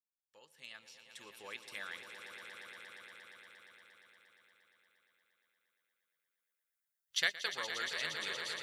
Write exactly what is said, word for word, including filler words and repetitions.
Both hands to avoid tearing. Check the rollers and wheels.